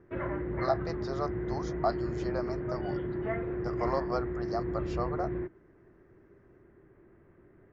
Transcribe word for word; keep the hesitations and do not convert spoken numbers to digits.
L'àpex és obtús o lleugerament agut, de color verd brillant per sobre.